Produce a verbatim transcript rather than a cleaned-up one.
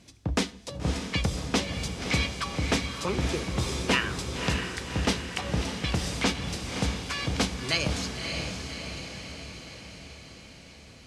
Funky down. Nasty.